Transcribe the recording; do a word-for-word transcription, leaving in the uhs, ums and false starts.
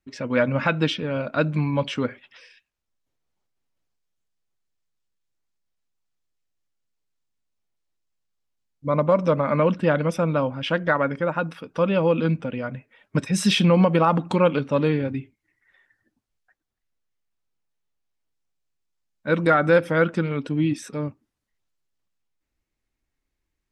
يكسبوا يعني، محدش آه، قدم ماتش وحش. ما انا برضه انا انا قلت يعني مثلا لو هشجع بعد كده حد في ايطاليا هو الانتر يعني. ما تحسش ان هم بيلعبوا الكرة الايطالية دي. ارجع دافع اركن الاتوبيس اه.